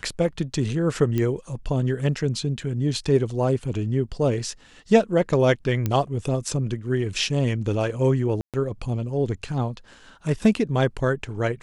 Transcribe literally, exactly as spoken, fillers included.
expected to hear from you upon your entrance into a new state of life at a new place, yet recollecting, not without some degree of shame, that I owe you a letter upon an old account, I think it my part to write